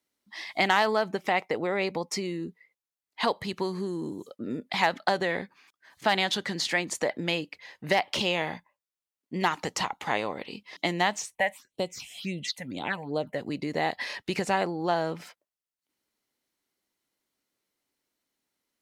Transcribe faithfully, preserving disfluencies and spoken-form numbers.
And I love the fact that we're able to help people who have other financial constraints that make vet care not the top priority. And that's that's that's huge to me. I love that we do that because I love